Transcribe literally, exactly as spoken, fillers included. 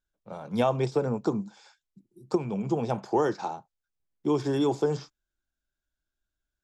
啊。你要没喝那种更更浓重的，像普洱茶，又是又分